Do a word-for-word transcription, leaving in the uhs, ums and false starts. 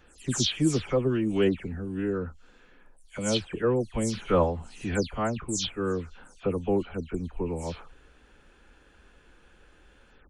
He could see the feathery wake in her rear, and as the aeroplanes fell, he had time to observe that a boat had been put off.